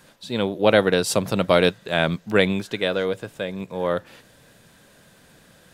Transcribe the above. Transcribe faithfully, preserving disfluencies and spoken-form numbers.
so, you know, whatever it is, something about it um, rings together with a thing, or